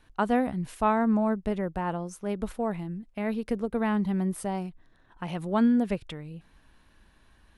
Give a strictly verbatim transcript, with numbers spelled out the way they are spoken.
Other and far more bitter battles lay before him ere he could look around him and say, "I have won the victory."